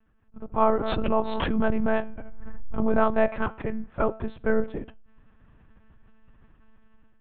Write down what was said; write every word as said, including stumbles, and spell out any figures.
The pirates had lost too many men, and without their captain felt dispirited.